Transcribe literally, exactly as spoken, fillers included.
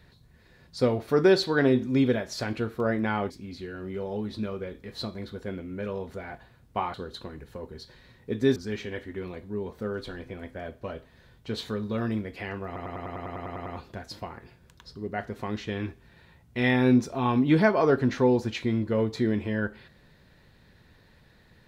So for this, we're going to leave it at center for right now. It's easier, and you'll always know that if something's within the middle of that box where it's going to focus. It is position if you're doing like rule of thirds or anything like that, but just for learning the camera, that's fine. So go back to function, and um, you have other controls that you can go to in here.